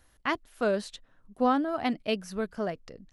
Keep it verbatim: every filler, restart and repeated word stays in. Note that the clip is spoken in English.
At first, guano and eggs were collected.